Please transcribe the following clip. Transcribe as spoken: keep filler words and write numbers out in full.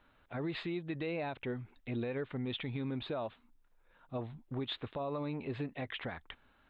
I received the day after a letter from Mister Hume himself, of which the following is an extract.